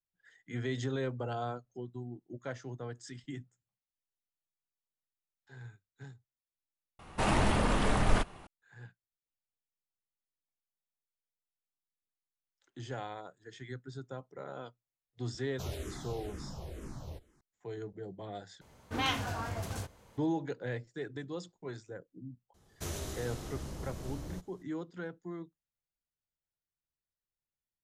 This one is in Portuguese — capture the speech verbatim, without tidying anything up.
Em vez de lembrar quando o cachorro tava te seguindo. Já, já cheguei a apresentar para duzentas pessoas. Foi o meu máximo. No lugar, é, que tem, tem duas coisas, né? Um é para público e outro é por